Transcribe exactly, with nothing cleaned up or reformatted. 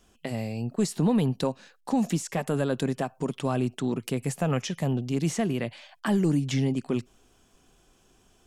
è in questo momento confiscata dalle autorità portuali turche, che stanno cercando di risalire all'origine di quel